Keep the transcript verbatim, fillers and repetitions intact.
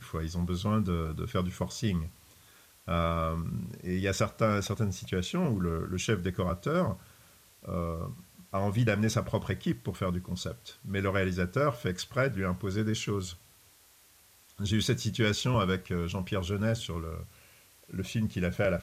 fois. Ils ont besoin de, de faire du forcing. Euh, et il y a certains, certaines situations où le, le chef décorateur euh, a envie d'amener sa propre équipe pour faire du concept. Mais le réalisateur fait exprès de lui imposer des choses. J'ai eu cette situation avec Jean-Pierre Jeunet sur le, le film qu'il a fait à la